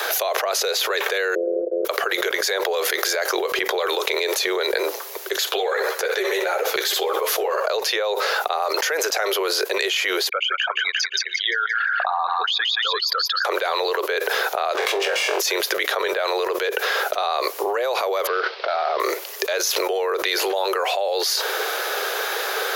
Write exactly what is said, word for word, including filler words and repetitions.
thought process right there. A pretty good example of exactly what people are looking into and, and exploring that they may not have explored before. L T L, um, transit times was an issue, especially coming into the new year. Uh, we're seeing those start to come down a little bit. Uh, the congestion seems to be coming down a little bit. Um, rail, however, um, as more of these longer hauls